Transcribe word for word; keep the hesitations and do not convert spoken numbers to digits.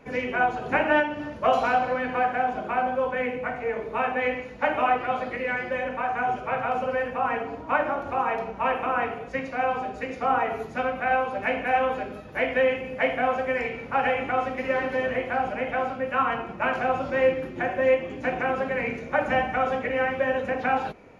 fifteen thousand, ten then, well five away, five thousand, five and go bait, thank you, five bait, ten five thousand, guinea iron bait, five thousand, five thousand of it, five, five thousand, five, five, five, six thousand, six, five, seven thousand, eight thousand, eight bait, eight thousand guinea, and eight thousand guinea iron bait, eight thousand, eight thousand bait, nine, nine thousand bait, ten bait, ten thousand guinea, and ten thousand guinea iron bait, and ten thousand.